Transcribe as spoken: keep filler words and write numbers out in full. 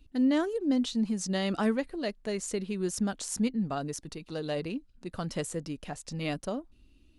And now you mention his name, I recollect they said he was much smitten by this particular lady, the Contessa di Castagneto.